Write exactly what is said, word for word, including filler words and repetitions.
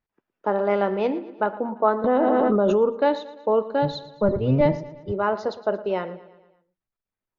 Paral·lelament, va compondre masurques, polques, quadrilles i valses per piano.